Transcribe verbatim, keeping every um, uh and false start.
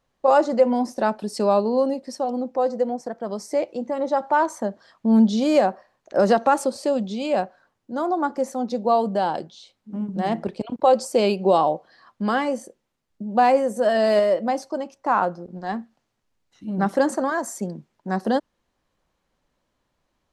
pode demonstrar para o seu aluno e que o seu aluno pode demonstrar para você. Então, ele já passa um dia, já passa o seu dia, não numa questão de igualdade, né? Uhum. Porque não pode ser igual, mas mais, é, mais conectado, né? Na Sim. França não é assim. Na França